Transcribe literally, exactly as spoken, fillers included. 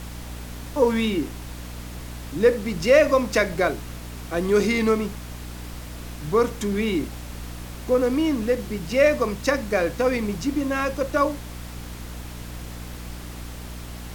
o wi lebbi jeegom caggal a nyohinomi. Bortu wi kono min lebbi jeegom caggal tawi mi jibinaako taw.